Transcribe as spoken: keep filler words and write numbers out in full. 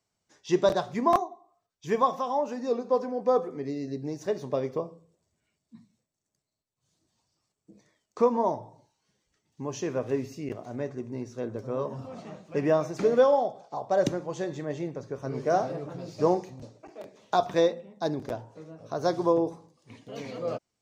J'ai pas d'argument. Je vais voir Pharaon, je vais dire, lutte mon peuple. Mais les, les Bnei Israël, ils sont pas avec toi. Comment Moshe va réussir à mettre les Bnei Israël d'accord? Eh bien, c'est ce que nous verrons. Alors, pas la semaine prochaine, j'imagine, parce que Hanouka. Donc, après Hanouka. Chazak u'baruch.